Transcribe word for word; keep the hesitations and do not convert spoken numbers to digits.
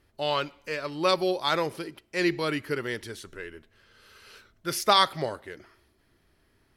on a level I don't think anybody could have anticipated. The stock market.